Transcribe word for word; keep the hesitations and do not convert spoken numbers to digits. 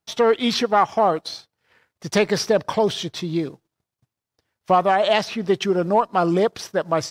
stir each of our hearts to take a step closer to you. Father, I ask you that you would anoint my lips, that my